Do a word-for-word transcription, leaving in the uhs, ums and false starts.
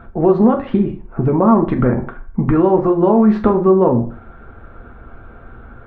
Was not he the mountebank, below the lowest of the low?